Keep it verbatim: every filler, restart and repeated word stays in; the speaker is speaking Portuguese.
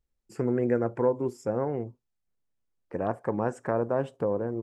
se eu não me engano, a produção gráfica mais cara da história.